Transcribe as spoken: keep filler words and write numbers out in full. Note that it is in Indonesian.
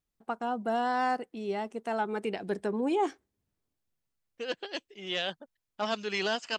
Apa kabar? Iya, kita lama tidak bertemu ya. Iya, alhamdulillah sekarang